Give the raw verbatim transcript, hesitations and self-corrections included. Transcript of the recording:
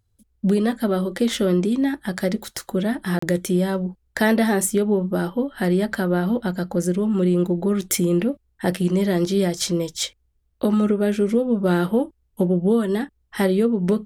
bwine akabaho k'eshonda ina akarikutukura ahagati yaabwo kandi ahansi y'obwo bubaho hariyo akabaho akakozirwe omu muringo gw'orutindo akaine erangi ya kinekye. Omu rubaju rw'obubaho obu bwona hariyo obu box